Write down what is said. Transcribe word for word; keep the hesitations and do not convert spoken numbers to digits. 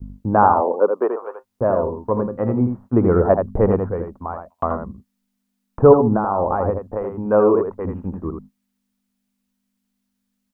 Now a bit of a shell from an enemy slinger had penetrated my arm. Till now I had paid no attention to it.